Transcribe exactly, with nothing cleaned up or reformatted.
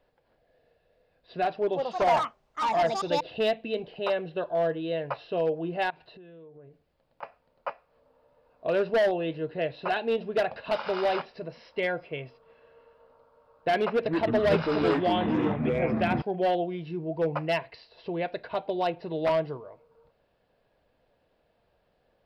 So that's where they'll start. Alright, so they can't be in cams they're already in. So we have to... Wait. Oh, there's Waluigi. Okay, so that means we gotta cut the lights to the staircase. That means we have to cut the lights to the laundry room, because that's where Waluigi will go next. So we have to cut the light to the laundry room.